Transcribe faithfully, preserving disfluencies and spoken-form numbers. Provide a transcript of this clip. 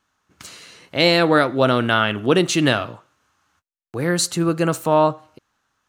And we're at one oh nine. Wouldn't you know? Where's Tua gonna fall?